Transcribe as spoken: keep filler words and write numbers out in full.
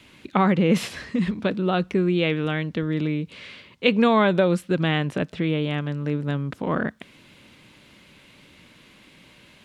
artist. But luckily I've learned to really ignore those demands at three a.m. and leave them for